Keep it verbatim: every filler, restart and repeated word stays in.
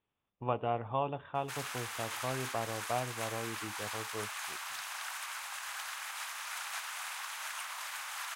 و در حال خلق فرصت‌های برابر برای دیگران رشد می‌دیم.